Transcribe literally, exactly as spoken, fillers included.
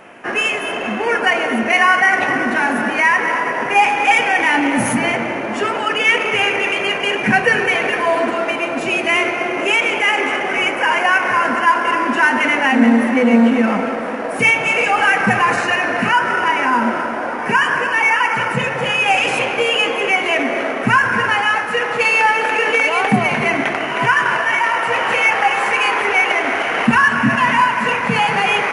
Biz buradayız, beraber olacağız diyen ve en önemlisi Cumhuriyet devriminin bir kadın devrimi olduğu bilinciyle yeniden Cumhuriyeti ayağa kaldıran bir mücadele vermemiz gerekiyor. Sevgili yol arkadaşlarım, kalkın ayağa. Kalkın ayağa ki Türkiye'ye eşitliği getirelim. Kalkın ayağa, Türkiye'ye özgürlüğü getirelim. Kalkın ayağa, Türkiye'ye barışı getirelim. Kalkın ayağa, Türkiye'ye layık